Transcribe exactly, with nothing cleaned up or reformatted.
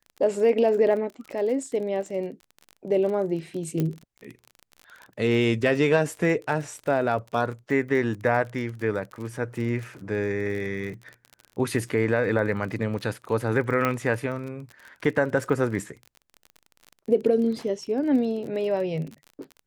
Las reglas gramaticales se me hacen de lo más difícil. Eh, ¿ya llegaste hasta la parte del dative, del accusative, de... Uy, es que el, el alemán tiene muchas cosas de pronunciación. ¿Qué tantas cosas viste? De pronunciación a mí me iba bien.